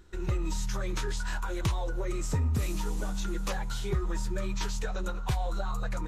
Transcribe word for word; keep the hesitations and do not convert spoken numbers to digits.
Any strangers, I am always in danger. Watching your back here is major. Scouting them all out like I'm